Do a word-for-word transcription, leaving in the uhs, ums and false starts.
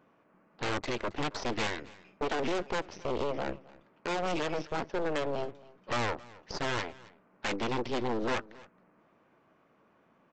I'll take a Pepsi then. We don't have Pepsi either. All we have is what's on the menu. Oh, sorry. I didn't even look.